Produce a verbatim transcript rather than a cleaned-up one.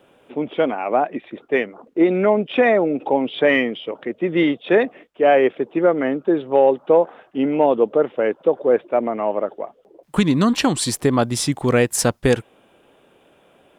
funzionava il sistema e non c'è un consenso che ti dice che hai effettivamente svolto in modo perfetto questa manovra qua. Quindi non c'è un sistema di sicurezza per